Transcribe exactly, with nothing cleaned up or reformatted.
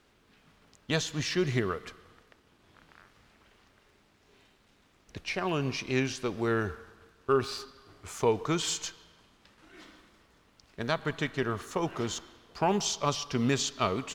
Yes, we should hear it. The challenge is that we're earth-focused, and that particular focus prompts us to miss out